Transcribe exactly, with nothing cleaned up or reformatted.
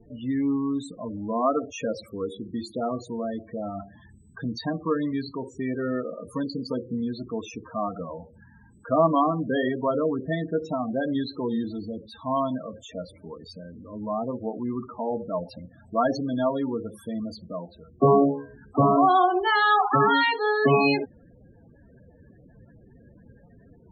use a lot of chest voice would be styles like uh, contemporary musical theater, for instance, like the musical Chicago. Come on, babe, why don't we paint the town? That musical uses a ton of chest voice and a lot of what we would call belting. Liza Minnelli was a famous belter. Oh, now I believe.